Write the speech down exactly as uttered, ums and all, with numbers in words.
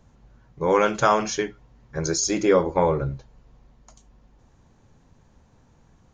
Holland Township, and the City of Holland.